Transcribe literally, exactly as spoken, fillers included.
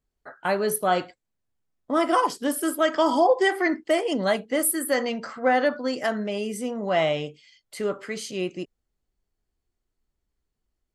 I was like, oh my gosh, this is like a whole different thing. Like, this is an incredibly amazing way to appreciate the